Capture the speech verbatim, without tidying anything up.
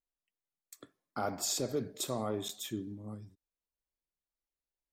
Add severed ties to my